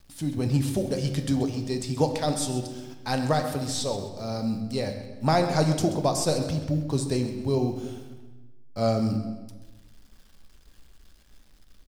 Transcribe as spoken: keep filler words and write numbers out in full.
food when he thought that he could do what he did. He got cancelled, and rightfully so. Um, yeah, mind how you talk about certain people, because they will. Um,